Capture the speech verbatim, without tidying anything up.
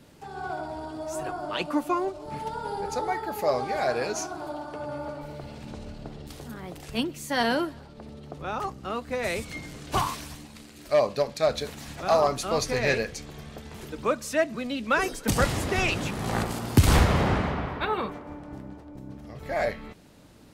Is it a microphone? It's a microphone, yeah, it is. I think so. Well, okay. Oh, don't touch it. Well, oh, I'm supposed okay. to hit it. The book said we need mics to prep the stage. Oh. Okay.